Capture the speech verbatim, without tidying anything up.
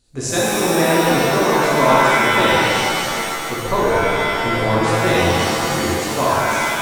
The central man controls thoughts for things. The poet conforms things to his thoughts.